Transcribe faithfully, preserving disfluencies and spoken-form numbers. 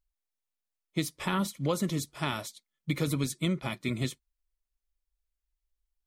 His past wasn't his past because it was impacting his